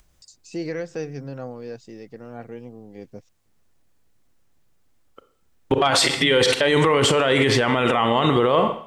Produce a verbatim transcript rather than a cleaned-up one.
Sí, creo que está diciendo una movida así, de que no la arruine con que te... Buah, sí, tío, es que hay un profesor ahí que se llama el Ramón, bro.